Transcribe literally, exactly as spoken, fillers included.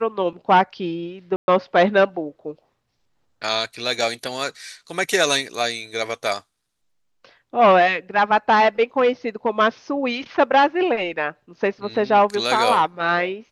gastronômico aqui do nosso Pernambuco. Ah, que legal. Então, como é que é lá em, lá em Gravatá? Oh, é, Gravatá é bem conhecido como a Suíça brasileira. Não sei se você Hum, já que ouviu legal. falar, mas